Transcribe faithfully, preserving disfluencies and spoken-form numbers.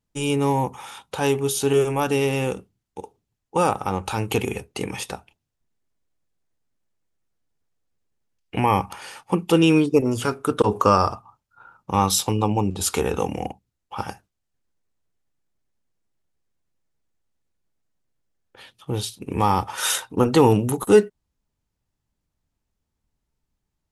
の退部するまでは、あの、短距離をやっていました。まあ、本当に短いにひゃくとか、あ、そんなもんですけれども、はい。そうです。まあ、まあ、でも僕